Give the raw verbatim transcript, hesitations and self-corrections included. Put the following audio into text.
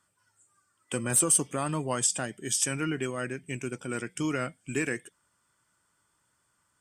The mezzo-soprano voice type is generally divided into the coloratura, lyric,